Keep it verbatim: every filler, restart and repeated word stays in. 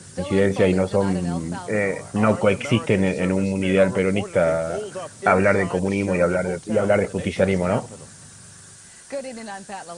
disidencia y no son, eh, no coexisten en, en un ideal peronista hablar de comunismo y hablar de, y hablar de justicialismo, ¿no?